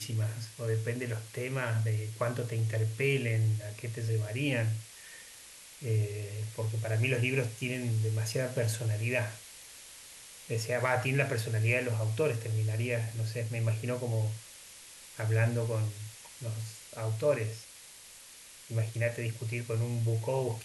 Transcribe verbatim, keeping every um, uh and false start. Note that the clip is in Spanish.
o depende de los temas, de cuánto te interpelen, a qué te llevarían, eh, porque para mí los libros tienen demasiada personalidad. O sea, va, tienen la personalidad de los autores, terminaría, no sé, me imagino como hablando con los autores. Imagínate discutir con un Bukowski